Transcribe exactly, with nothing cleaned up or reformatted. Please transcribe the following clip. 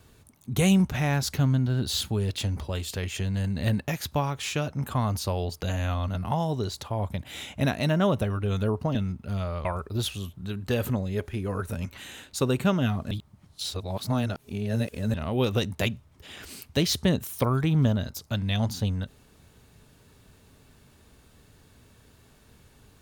Game Pass coming to Switch and PlayStation, and, and Xbox shutting consoles down, and all this talking. And I, and I know what they were doing. They were playing uh, art. This was definitely a P R thing. So they come out and so Lost lineup, and, and you know, well, they, they they spent thirty minutes announcing